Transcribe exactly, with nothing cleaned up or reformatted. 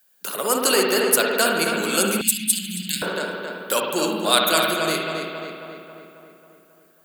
ధనవంతులైతే చట్టాన్ని ఉల్లంఘించు, డబ్బు మాట్లాడుతుంది.